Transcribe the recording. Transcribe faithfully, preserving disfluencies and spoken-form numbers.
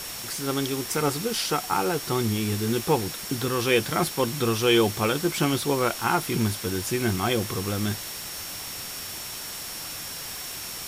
Akcyza będzie coraz wyższa, ale to nie jedyny powód. Drożeje transport, drożeją palety przemysłowe, a firmy spedycyjne mają problemy